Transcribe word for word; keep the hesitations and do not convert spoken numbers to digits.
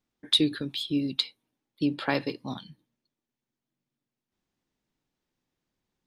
to compute the private one.